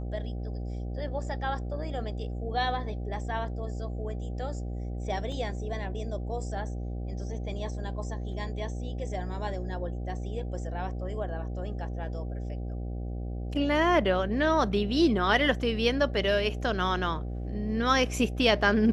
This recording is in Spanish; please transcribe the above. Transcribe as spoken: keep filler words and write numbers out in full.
perrito. Entonces vos sacabas todo y lo metías, jugabas, desplazabas todos esos juguetitos, se abrían, se iban abriendo cosas. Entonces tenías una cosa gigante así que se armaba de una bolita así, después cerrabas todo y guardabas todo y encastraba todo perfecto. Claro, no, divino. Ahora lo estoy viendo, pero esto no, no. No existía tan